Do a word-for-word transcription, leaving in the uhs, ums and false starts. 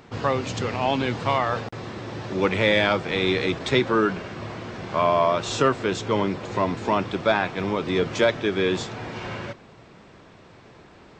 approach to an all-new car. Would have a, a tapered uh, surface going from front to back, and what the objective is